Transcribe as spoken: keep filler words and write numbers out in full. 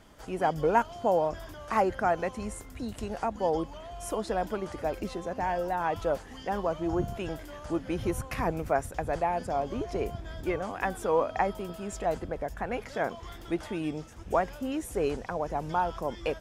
He's a Black Power icon that is speaking about social and political issues that are larger than what we would think would be his canvas as a dancer or D J, you know. And so I think he's trying to make a connection between what he's saying and what a Malcolm X